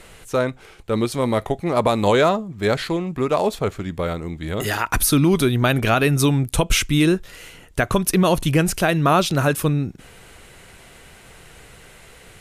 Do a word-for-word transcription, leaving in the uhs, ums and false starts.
sein. Da müssen wir mal gucken. Aber Neuer wäre schon ein blöder Ausfall für die Bayern irgendwie, ja? Ja, absolut. Und ich meine, gerade in so einem Topspiel, da kommt es immer auf die ganz kleinen Margen halt von